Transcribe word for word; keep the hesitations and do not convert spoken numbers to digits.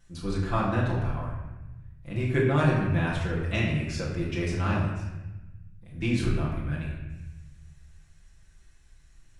This was a continental power, and he could not have been master of any except the adjacent islands, and these would not be many.